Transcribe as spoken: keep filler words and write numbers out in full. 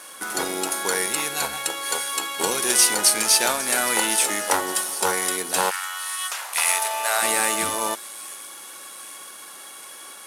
不回来，我的青春小鸟一去不回来，别的那呀有